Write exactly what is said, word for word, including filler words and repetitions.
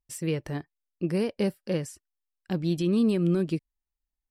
Света. гэ эф эс. Объединение многих